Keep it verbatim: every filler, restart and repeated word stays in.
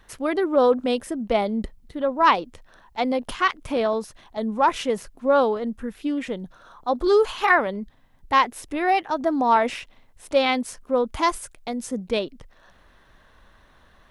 where the road makes a bend to the right, and the cattails and rushes grow in profusion. A blue heron, that spirit of the marsh, stands grotesque and sedate.